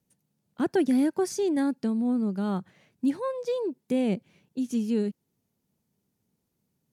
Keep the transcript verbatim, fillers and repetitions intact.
あとややこしいなって思うのが、日本人って一時